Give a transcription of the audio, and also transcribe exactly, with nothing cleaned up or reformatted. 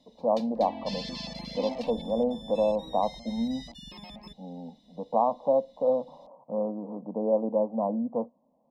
sociálními dávkami, které se teď měly, které stát umí vyplácet, kde je lidé znají. To je